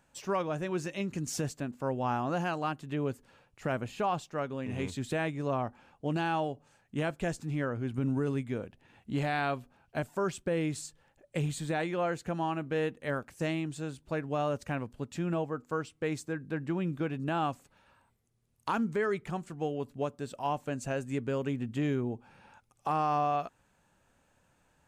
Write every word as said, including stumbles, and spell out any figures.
struggle. I think it was inconsistent for a while. And that had a lot to do with Travis Shaw struggling, mm-hmm. Jesus Aguilar. Well, now you have Keston Hiura, who's been really good. You have at first base, Jesus Aguilar's come on a bit. Eric Thames has played well. That's kind of a platoon over at first base. They're they're doing good enough. I'm very comfortable with what this offense has the ability to do. Uh,